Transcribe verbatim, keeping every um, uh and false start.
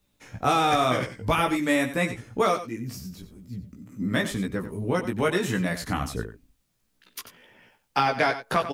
Uh, Bobby, man, thank you. Well, you mentioned it. What, what is your next concert? I've got a couple